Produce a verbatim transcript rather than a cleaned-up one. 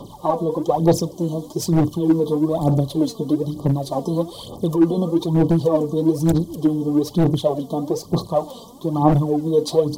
आप लोग अप्लाई कर सकते हैं किसी भी फील्ड में जो आप बैचलर्स की डिग्री करना चाहते हैं। ये गोल्डन अपॉर्चुनिटी है और बेनज़ीर जो यूनिवर्सिटी ऑफ पेशावर कैंपस उसका जो नाम है वो भी अच्छा है।